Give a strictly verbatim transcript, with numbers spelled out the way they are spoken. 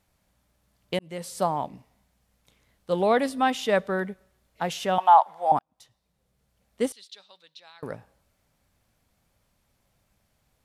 in this psalm. The Lord is my shepherd, I shall not want. This is Jehovah Jireh.